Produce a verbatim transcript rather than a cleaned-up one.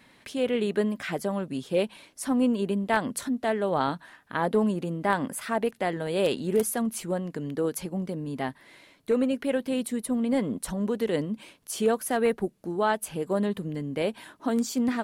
피해를 입은 가정을 위해 성인 일 인당 천 달러와 아동 일 인당 사백 달러의 일회성 지원금도 제공됩니다. 도미닉 페로테이 주 총리는 정부들은 지역사회 복구와 재건을 돕는데 헌신하고